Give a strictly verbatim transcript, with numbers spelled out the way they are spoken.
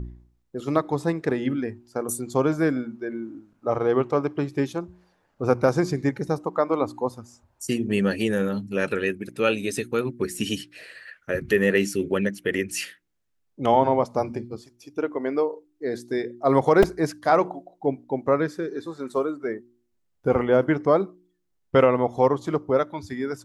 es una cosa increíble. O sea, los sensores de la realidad virtual de PlayStation, o sea, te hacen sentir que estás tocando las cosas. Sí, me imagino, ¿no? La realidad virtual y ese juego, pues sí, ha de tener ahí su buena experiencia. No, no, bastante. O sea, sí, sí te recomiendo, este, a lo mejor es, es caro co- com- comprar ese, esos sensores de, de realidad virtual, pero a lo mejor si los pudiera conseguir de